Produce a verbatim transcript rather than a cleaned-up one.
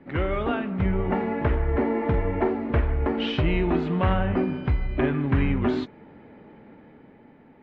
Girl I knew, she was mine, and we were